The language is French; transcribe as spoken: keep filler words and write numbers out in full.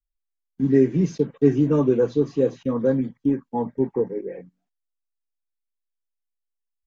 Il est vice-président de l'Association d'amitié franco-coréenne.